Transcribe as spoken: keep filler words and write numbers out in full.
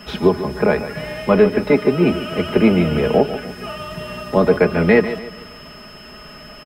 Hoop van kry. Maar dit beteken nie ek tree nie meer op, want ek het nou net